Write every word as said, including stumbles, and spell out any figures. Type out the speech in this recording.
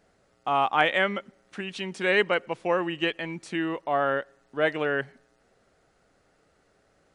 Uh, I am preaching today, but before we get into our regular